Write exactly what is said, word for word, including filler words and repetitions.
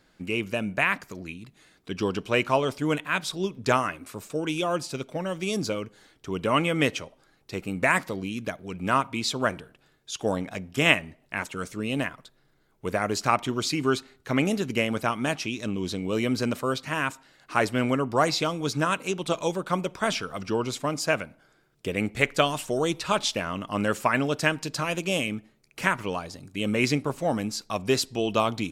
gave them back the lead. The Georgia play caller threw an absolute dime for forty yards to the corner of the end zone to Adonia Mitchell, taking back the lead that would not be surrendered, scoring again after a three and out. Without his top two receivers coming into the game without Mechie and losing Williams in the first half, Heisman winner Bryce Young was not able to overcome the pressure of Georgia's front seven, getting picked off for a touchdown on their final attempt to tie the game, capitalizing the amazing performance of this Bulldog defense.